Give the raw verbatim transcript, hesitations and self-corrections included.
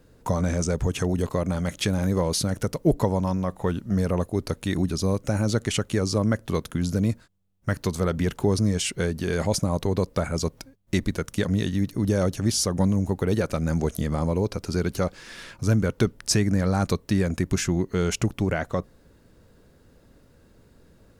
nehezebb, hogyha úgy akarná megcsinálni valószínűleg. Tehát oka van annak, hogy miért alakultak ki úgy az adattárházak, és aki azzal meg tudod küzdeni, meg tudod vele birkózni, és egy használható adattárházat épített ki, ami egy, ugye, hogyha visszagondolunk, akkor egyáltalán nem volt nyilvánvaló. Tehát azért, hogyha az ember több cégnél látott ilyen típusú struktúrákat,